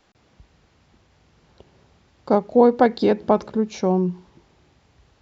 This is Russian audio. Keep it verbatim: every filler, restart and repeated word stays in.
какой пакет подключен